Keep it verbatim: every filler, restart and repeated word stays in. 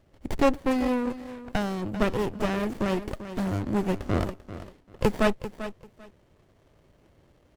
it's good for you, um, but it does, like, um, what's it called? It's like, it's like, it's like,